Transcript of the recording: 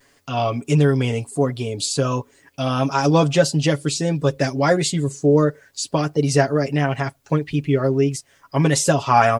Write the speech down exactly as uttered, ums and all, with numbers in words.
um, in the remaining four games. So um, I love Justin Jefferson, but that wide receiver four spot that he's at right now in half point P P R leagues, I'm going to sell high on